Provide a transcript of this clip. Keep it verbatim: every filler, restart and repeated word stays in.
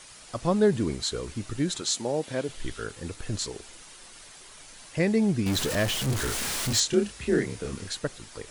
Upon their doing so, he produced a small pad of paper and a pencil. Handing these to Ashton-Kirk, he stood peering at them expectantly.